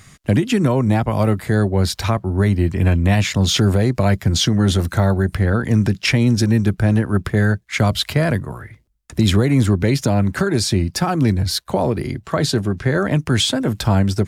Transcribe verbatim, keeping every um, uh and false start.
Now, did you know Napa Auto Care was top rated in a national survey by consumers of car repair in the chains and independent repair shops category? These ratings were based on courtesy, timeliness, quality, price of repair, and percent of times the